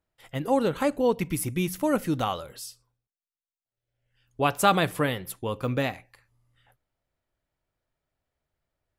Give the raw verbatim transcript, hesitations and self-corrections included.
and order high quality P C Bs for a few dollars. What's up my friends, welcome back.